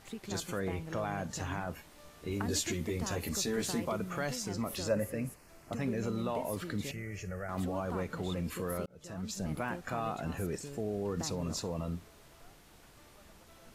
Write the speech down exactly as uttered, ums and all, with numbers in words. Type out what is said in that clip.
Just very glad to have the industry being taken seriously by the press as much as anything. I think there's a lot of confusion around why we're calling for a ten percent V A T cut and who it's for and so on and so on. And